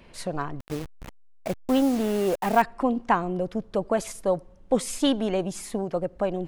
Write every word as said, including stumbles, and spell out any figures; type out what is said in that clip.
personaggi. E quindi raccontando tutto questo possibile vissuto che poi non